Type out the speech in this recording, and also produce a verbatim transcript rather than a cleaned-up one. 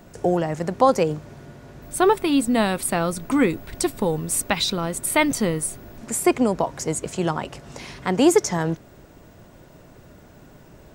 all over the body. Some of these nerve cells group to form specialised centres. The signal boxes, if you like, and these are termed